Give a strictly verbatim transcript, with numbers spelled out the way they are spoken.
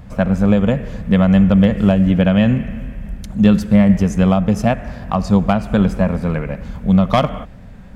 les Terres de l'Ebre demanem també l'alliberament dels peatges de l'A P set al seu pas per les Terres de l'Ebre. Un acord